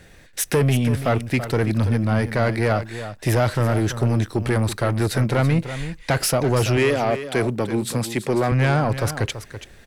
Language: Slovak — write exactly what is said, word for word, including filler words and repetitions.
stémy infarkty, ktoré vidno hneď na é ká gé a tí záchranári už komunikujú priamo s kardiocentrami, tak sa uvažuje, a to je hudba budúcnosti podľa mňa, otázka